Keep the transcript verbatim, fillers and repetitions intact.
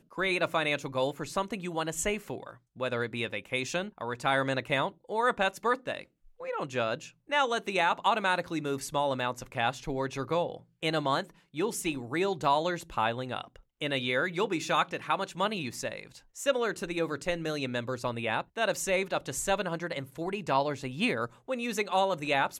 Create a financial goal for something you want to save for, whether it be a vacation, a retirement account, or a pet's birthday. We don't judge. Now let the app automatically move small amounts of cash towards your goal. In a month, you'll see real dollars piling up. In a year, you'll be shocked at how much money you saved. Similar to the over ten million members on the app that have saved up to seven hundred forty dollars a year when using all of the app's